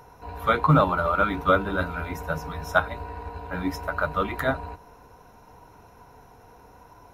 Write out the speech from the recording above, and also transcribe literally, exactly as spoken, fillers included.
Fue colaborador habitual de las revistas "Mensaje", "Revista Católica"